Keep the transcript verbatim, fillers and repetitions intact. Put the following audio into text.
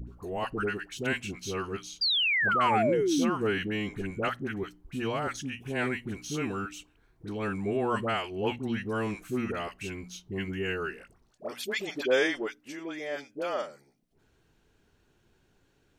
Cooperative Extension Service about a new survey being conducted with Pulaski County consumers to learn more about locally grown food options in the area. I'm speaking today with Julianne Dunn.